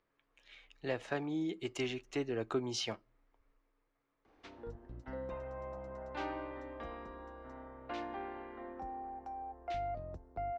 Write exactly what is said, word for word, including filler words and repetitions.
La famille est éjectée de la commission.